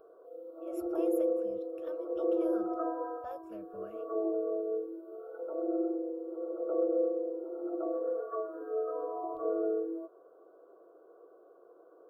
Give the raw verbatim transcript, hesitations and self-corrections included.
His plays include Come and Be Killed, Bugler Boy,